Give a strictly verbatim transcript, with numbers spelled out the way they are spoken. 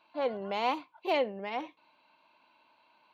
เห็นไหม เห็นไหม?